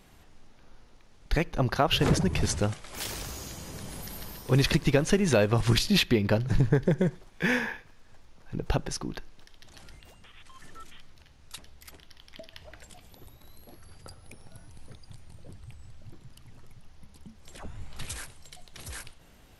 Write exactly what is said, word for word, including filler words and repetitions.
Direkt am Grabstein ist eine Kiste. Und ich krieg die ganze Zeit die Salve, wo ich nicht spielen kann. Eine Pappe ist gut.